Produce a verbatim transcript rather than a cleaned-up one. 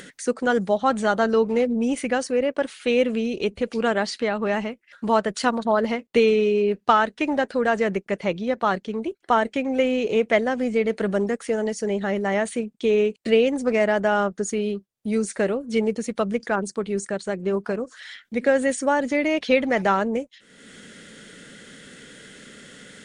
ਸੁੱਖ ਨਾਲ ਬਹੁਤ ਜ਼ਿਆਦਾ ਲੋਕ ਨੇ। ਮੀਂਹ ਸੀਗਾ ਸਵੇਰੇ ਪਰ ਫੇਰ ਵੀ ਇੱਥੇ ਪੂਰਾ ਰਸ਼ ਪਿਆ ਹੋਇਆ ਹੈ, ਬਹੁਤ ਅੱਛਾ ਮਾਹੌਲ ਹੈ। ਤੇ ਪਾਰਕਿੰਗ ਦਾ ਥੋੜਾ ਜਿਹਾ ਦਿੱਕਤ ਹੈਗੀ ਆ ਪਾਰਕਿੰਗ ਦੀ। ਪਾਰਕਿੰਗ ਲਈ ਇਹ ਪਹਿਲਾਂ ਵੀ ਜਿਹੜੇ ਪ੍ਰਬੰਧਕ ਸੀ ਉਹਨਾਂ ਨੇ ਸੁਨੇਹਾ ਲਾਇਆ ਸੀ ਕਿ ਟ੍ਰੇਨਸ ਵਗੈਰਾ ਦਾ ਤੁਸੀਂ ਯੂਜ਼ ਕਰੋ, ਜਿੰਨੀ ਤੁਸੀਂ ਪਬਲਿਕ ਟਰਾਂਸਪੋਰਟ ਯੂਜ਼ ਕਰ ਸਕਦੇ ਹੋ ਕਰੋ, ਬਿਕੋਜ਼ ਇਸ ਵਾਰ ਜਿਹੜੇ ਖੇਡ ਮੈਦਾਨ ਨੇ